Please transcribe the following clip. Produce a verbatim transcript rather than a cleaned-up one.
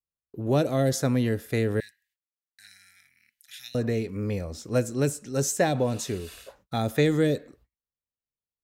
What are some of your favorite holiday meals? Let's let's let's tab on to uh favorite